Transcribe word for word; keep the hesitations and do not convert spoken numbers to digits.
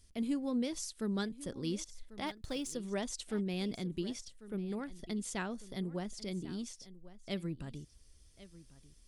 and who will miss, for months at least, that place of rest for man and beast, from north and south and west and east, everybody.